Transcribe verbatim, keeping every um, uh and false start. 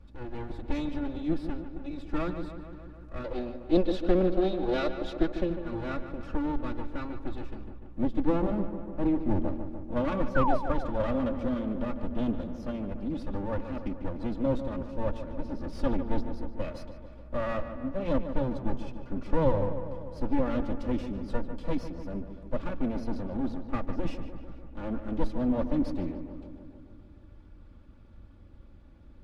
So there's a danger in the use of these drugs uh, indiscriminately, without prescription, and without control by their family physician. Mister Gorman, how do you feel about it? Well, I would say this. First of all, I want to join Doctor Denby in saying that the use of the word happy pills is most unfortunate. This is a silly business at best. Uh, they are pills which control severe agitation in certain cases, and but happiness is an elusive proposition. And, and just one more thing, Steve.